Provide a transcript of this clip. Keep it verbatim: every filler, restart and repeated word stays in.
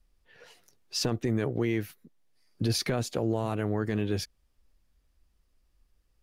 something that we've discussed a lot, and we're going to discuss